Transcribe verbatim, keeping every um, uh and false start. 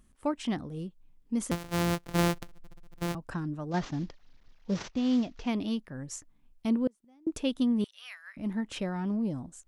Fortunately, Missus now convalescent, was staying at Ten Acres and was then taking the air in her chair on wheels.